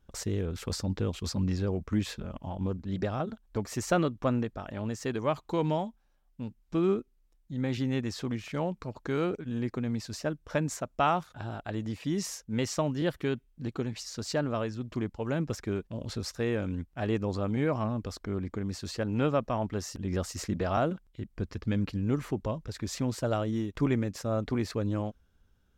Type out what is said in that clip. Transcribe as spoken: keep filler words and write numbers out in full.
c'est soixante heures, soixante-dix heures ou plus en mode libéral. Donc c'est ça notre point de départ. Et on essaie de voir comment on peut imaginer des solutions pour que l'économie sociale prenne sa part à, à l'édifice, mais sans dire que l'économie sociale va résoudre tous les problèmes, parce qu'on se serait euh, allé dans un mur, hein, parce que l'économie sociale ne va pas remplacer l'exercice libéral, et peut-être même qu'il ne le faut pas, parce que si on salariait tous les médecins, tous les soignants,